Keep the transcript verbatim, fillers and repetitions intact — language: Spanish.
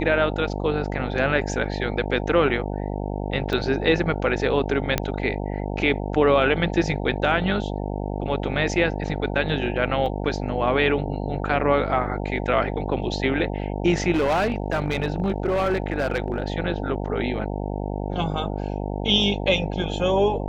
migrar a otras cosas que no sean la extracción de petróleo. Entonces ese me parece otro invento que, que probablemente en cincuenta años, como tú me decías, en cincuenta años yo ya no, pues no va a haber un, un carro a, a que trabaje con combustible, y si lo hay, también es muy probable que las regulaciones lo prohíban. Ajá. Y, e incluso